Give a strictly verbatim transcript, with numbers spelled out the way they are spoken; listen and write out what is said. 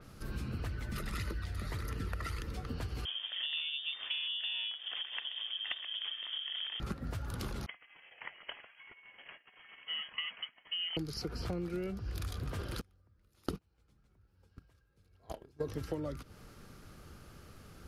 Number six hundred. I was looking for like